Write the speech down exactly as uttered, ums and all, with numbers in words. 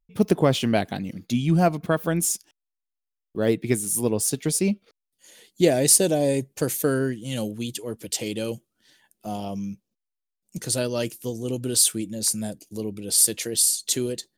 put the question back on you. Do you have a preference? Right, because it's a little citrusy. Yeah, I said I prefer, you know, wheat or potato, um, because I like the little bit of sweetness and that little bit of citrus to it.